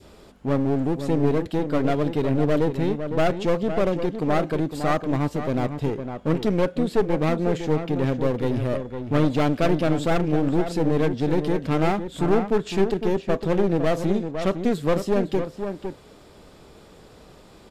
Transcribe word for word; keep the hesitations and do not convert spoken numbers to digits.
वह मूल रूप से मेरठ के कर्णावल के रहने वाले थे। बाइक चौकी पर अंकित कुमार करीब सात माह से तैनात थे। उनकी मृत्यु से विभाग में शोक की लहर दौड़ गई है। वहीं जानकारी के अनुसार मूल रूप से मेरठ जिले के थाना सुरूरपुर क्षेत्र के पथौली निवासी छत्तीस वर्षीय अंकित